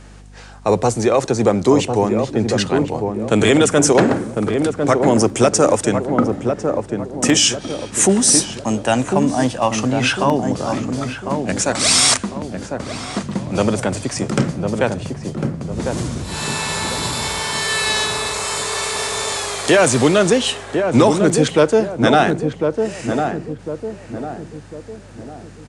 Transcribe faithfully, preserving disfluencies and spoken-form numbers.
Aber passen Sie auf, dass Sie beim Durchbohren nicht in den Tisch reinbohren. Dann drehen wir das Ganze um. Dann drehen wir das Ganze packen wir unsere Platte auf den, auf den Tischfuß. Und dann kommen eigentlich auch schon die Schrauben rein. Exakt. Exakt. Und dann wird das Ganze fixiert. Und dann wird fertig. Fixiert. Und dann wird fertig. Ja, Sie wundern sich? Ja, Sie noch wundern eine Tischplatte? Ja, nein, nein. Eine Tischplatte? Nein, nein. Nein, nein.